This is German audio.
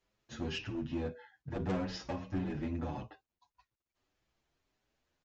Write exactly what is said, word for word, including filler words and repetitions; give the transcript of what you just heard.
Zur Studie "The Birth of the Living God".